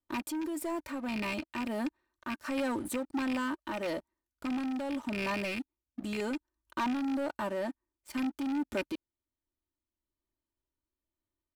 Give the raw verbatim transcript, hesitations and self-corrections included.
आथिंगोजा थाबायनाय आरो आखायाव जपमाला आरो कमण्डल हमनानै, बियो आनन्द आरो शान्तिनि प्रतीक।